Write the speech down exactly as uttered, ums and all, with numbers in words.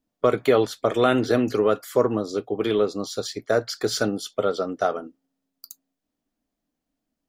perquè els parlants hem trobat formes de cobrir les necessitats que se'ns presentaven.